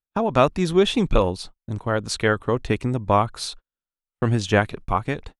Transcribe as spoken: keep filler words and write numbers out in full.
"How about these wishing pills?" inquired the Scarecrow, taking the box from his jacket pocket.